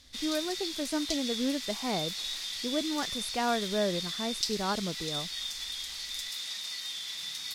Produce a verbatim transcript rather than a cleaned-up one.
If you were looking for something in the root of the hedge, you wouldn't want to scour the road in a high-speed automobile.